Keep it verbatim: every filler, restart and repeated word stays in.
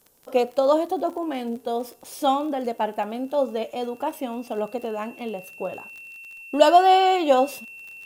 que todos estos documentos son del Departamento de Educación, son los que te dan en la escuela. Luego de ellos,